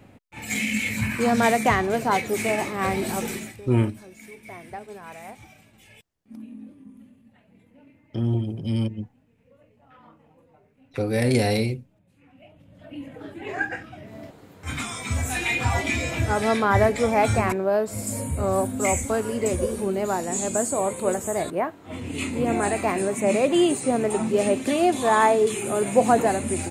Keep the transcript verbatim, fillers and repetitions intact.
ये हमारा कैनवस आ चुका है एंड अब हर्षू पैंडा बना रहा है। हम्म हो गया यार। अब हमारा जो है कैनवस प्रॉपरली रेडी होने वाला है, बस और थोड़ा सा रह गया। ये हमारा कैनवस है रेडी, इसमें हमने लिख दिया है क्रेव राइस और बहुत ज़्यादा प्रिटी।